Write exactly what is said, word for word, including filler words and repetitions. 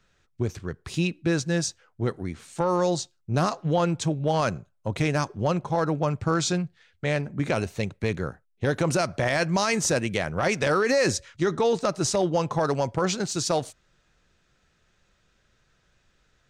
with repeat business, with referrals, not one-to-one, okay? Not one car to one person. Man, we got to think bigger. Here comes that bad mindset again, right? There it is. Your goal is not to sell one car to one person. It's to sell